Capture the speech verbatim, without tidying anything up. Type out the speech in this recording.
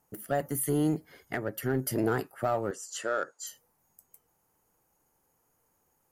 fled the scene and returned to Nightcrawler's church.